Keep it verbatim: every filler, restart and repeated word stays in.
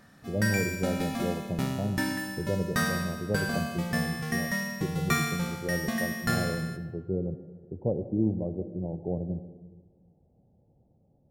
Because I know what it's like to overcome the time. They've done a bit in Denmark, there's other countries, and, you know, given the middle things as well, there's Bolsonaro in Brazil, and there's quite a few of them are just, you know, going against